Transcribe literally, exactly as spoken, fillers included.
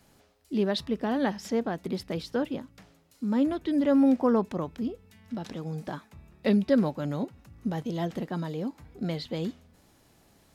Li va explicar la seva trista història. «Mai no tindrem un color propi?» va preguntar. «Em temo que no», va dir l'altre camaleó, més vell.